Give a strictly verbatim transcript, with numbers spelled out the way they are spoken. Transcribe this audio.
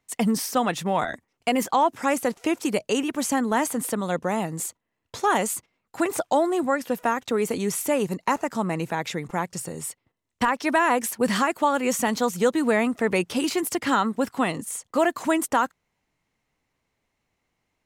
and so much more. And is all priced at fifty to eighty percent less than similar brands. Plus, Quince only works with factories that use safe and ethical manufacturing practices. Pack your bags with high-quality essentials you'll be wearing for vacations to come with Quince. Go to quince dot com.